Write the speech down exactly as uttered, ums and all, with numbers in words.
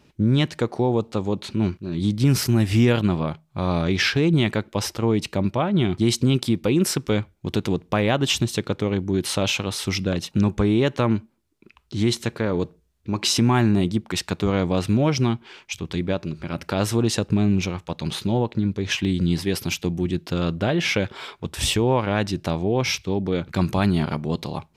Нет какого-то вот, ну, единственно верного э, решения, как построить компанию. Есть некие принципы, вот эта вот порядочность, о которой будет Саша рассуждать, но при этом есть такая вот максимальная гибкость, которая возможна, что вот ребята, например, отказывались от менеджеров, потом снова к ним пришли, неизвестно, что будет дальше. Вот все ради того, чтобы компания работала.